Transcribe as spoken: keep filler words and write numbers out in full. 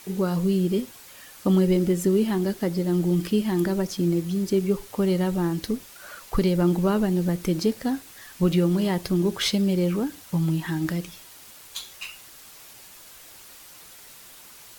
Gwahwire omwebembezi w'ihanga akagira ngu nk'ihanga bakiine bingi eby'okukorera abantu kureeba ngu baba nibategyeka buri omwe yatunga okushemererwa omu ihanga rye.